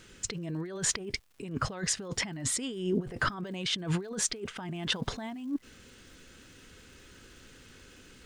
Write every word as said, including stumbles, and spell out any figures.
in real estate in Clarksville, Tennessee, with a combination of real estate financial planning,